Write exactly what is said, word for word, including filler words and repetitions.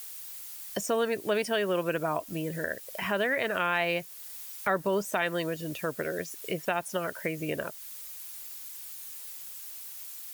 So let me let me tell you a little bit about me and her. Heather and I are both sign language interpreters, if that's not crazy enough.